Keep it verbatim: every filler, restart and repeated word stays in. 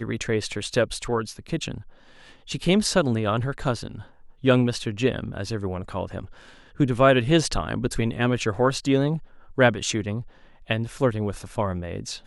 She retraced her steps towards the kitchen. She came suddenly on her cousin, young Mister Jim, as everyone called him, who divided his time between amateur horse dealing, rabbit shooting, and flirting with the farm maids.